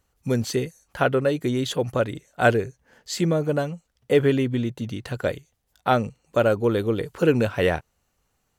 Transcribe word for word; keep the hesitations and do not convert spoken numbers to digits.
मोनसे थाद'नाय गैयै समफारि आरो सिमागोनां एभैलेबिलिटिनि थाखाय, आं बारा गले-गले फोरोंनो हाया।